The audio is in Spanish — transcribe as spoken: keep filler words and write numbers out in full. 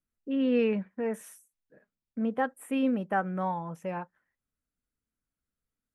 Y es mitad sí, mitad no. O sea,